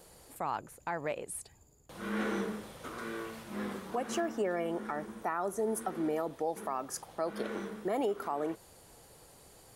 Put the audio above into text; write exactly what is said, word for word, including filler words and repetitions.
frogs are raised. What you're hearing are thousands of male bullfrogs croaking, many calling